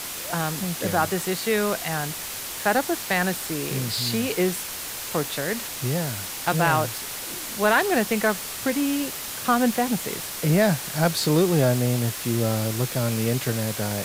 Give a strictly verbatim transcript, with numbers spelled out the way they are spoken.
um, about this issue. And Fed Up with Fantasy, mm-hmm. she is tortured yeah. about yeah. what I'm going to think are pretty common fantasies. Yeah, absolutely. I mean, if you uh, look on the internet, uh,